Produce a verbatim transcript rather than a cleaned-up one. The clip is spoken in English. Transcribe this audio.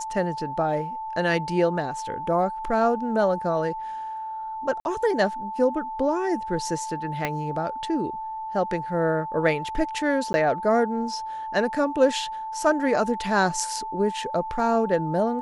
tenanted by an ideal master, dark, proud, and melancholy. But oddly enough, Gilbert Blythe persisted in hanging about too, helping her arrange pictures, lay out gardens, and accomplish sundry other tasks which a proud and melancholy